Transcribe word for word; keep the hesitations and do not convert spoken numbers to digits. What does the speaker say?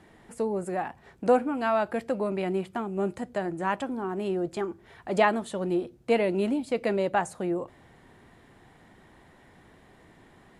소즈가 도르멍아와 거트고미아니 땅 멈탔던 자정안에 요정 아자노쇼니 데르 닐린 셰케메 바스고요